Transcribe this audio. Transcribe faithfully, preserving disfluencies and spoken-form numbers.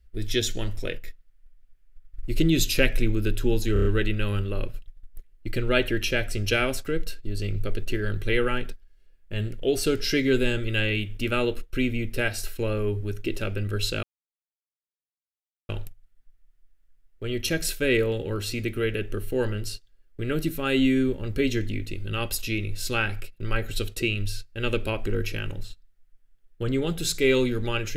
with just one click. You can use Checkly with the tools you already know and love. You can write your checks in JavaScript using Puppeteer and Playwright, and also trigger them in a develop preview test flow with GitHub and Vercel. When your checks fail or see degraded performance, we notify you on PagerDuty and OpsGenie, Slack, and Microsoft Teams, and other popular channels. When you want to scale your monitoring